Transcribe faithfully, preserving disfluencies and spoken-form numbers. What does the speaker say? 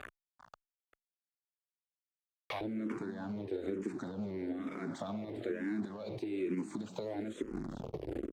فهمني أكتر يا عم أنت داخل في الكلام افهمني أكتر يعني أنا دلوقتي المفروض أشتغل على نفسي